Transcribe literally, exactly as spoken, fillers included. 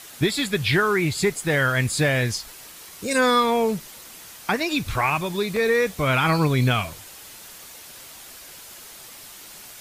This is the jury sits there and says, you know, I think he probably did it, but I don't really know.